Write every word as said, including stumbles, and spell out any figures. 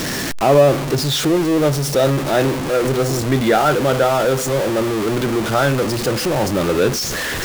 Aber es ist schon so, dass es dann ein, also dass es medial immer da ist, ne, und man mit dem Lokalen sich dann schon auseinandersetzt.